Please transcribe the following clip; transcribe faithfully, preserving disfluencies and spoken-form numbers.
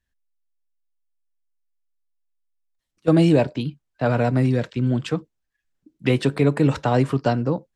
Yo me divertí, la verdad me divertí mucho. De hecho, creo que lo estaba disfrutando